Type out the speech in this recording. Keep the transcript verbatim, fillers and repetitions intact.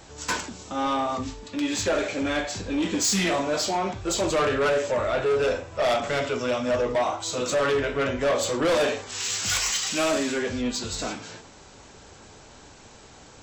Um, and you just got to connect, and you can see on this one, this one's already ready for it. I did it uh, preemptively on the other box, so it's already ready to go. So really, none of these are getting used this time.